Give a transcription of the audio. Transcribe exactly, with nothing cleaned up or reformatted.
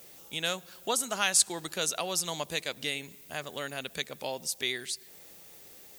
You know, wasn't the highest score because I wasn't on my pickup game. I haven't learned how to pick up all the spares.